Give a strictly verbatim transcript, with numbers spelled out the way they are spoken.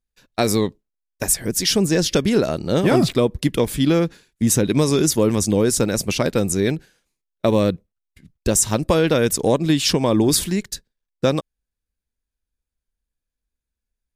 Also, das hört sich schon sehr stabil an, ne? Ja. Und ich glaube, gibt auch viele, wie es halt immer so ist, wollen was Neues dann erstmal scheitern sehen. Aber dass Handball da jetzt ordentlich schon mal losfliegt, dann